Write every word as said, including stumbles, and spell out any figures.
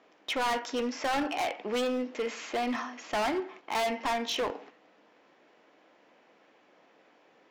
Chua Kim Song, Edwin Tessenson, and Pan Shou.